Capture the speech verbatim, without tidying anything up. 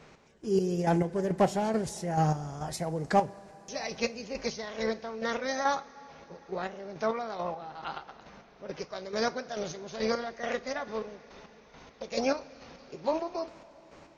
y al no poder pasar se ha, se ha volcado. O sea, hay quien dice que se ha reventado una rueda o ha reventado la droga, porque cuando me he dado cuenta nos hemos salido de la carretera por un pequeño y pum, pum, pum.